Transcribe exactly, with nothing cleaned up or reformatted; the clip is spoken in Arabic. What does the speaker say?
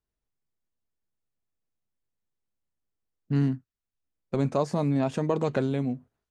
امم طب انت اصلا عشان برضه اكلمه،